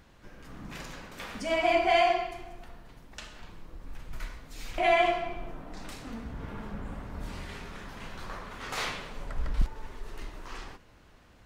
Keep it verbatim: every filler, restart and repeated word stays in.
جاهزة؟ ايه